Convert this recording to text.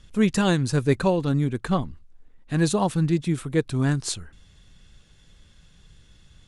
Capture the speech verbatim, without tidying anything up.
Three times have they called on you to come, and as often did you forget to answer.